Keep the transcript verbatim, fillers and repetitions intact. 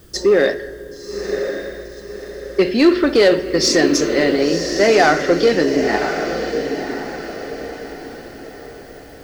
Spirit. If you forgive the sins of any, they are forgiven now.